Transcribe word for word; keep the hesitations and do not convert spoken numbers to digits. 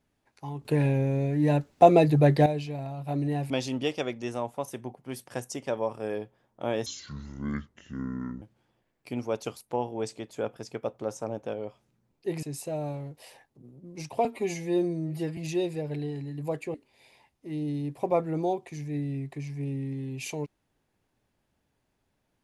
Donc, euh, il y a pas mal de bagages à ramener avec. J'imagine bien qu'avec des enfants, c'est beaucoup plus pratique avoir euh, un S U V que... qu'une voiture sport où est-ce que tu as presque pas de place à l'intérieur. Et c'est ça. euh, Je crois que je vais me diriger vers les, les- les voitures et probablement que je vais, que je vais changer.